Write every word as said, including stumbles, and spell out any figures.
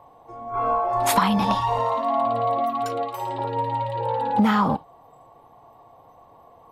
Finally. Now,